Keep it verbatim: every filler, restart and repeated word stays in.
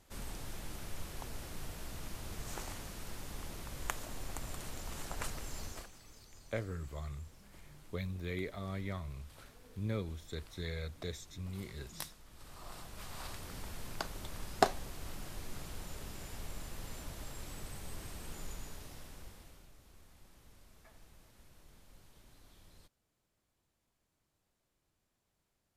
Everyone, when they are young, knows that their destiny is